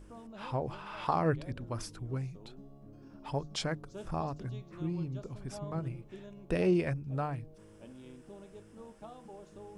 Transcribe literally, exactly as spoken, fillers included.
how hard it was to wait, how Jack thought and dreamed of his money day and night.